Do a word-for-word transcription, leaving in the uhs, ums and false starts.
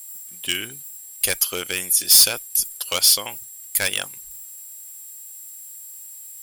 deux quatre-vingt-dix-sept trois cents Cayenne